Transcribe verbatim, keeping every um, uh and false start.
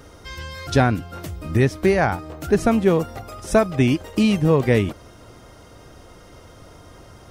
चंद देश पे आ तो समझो सब दी ईद हो गई।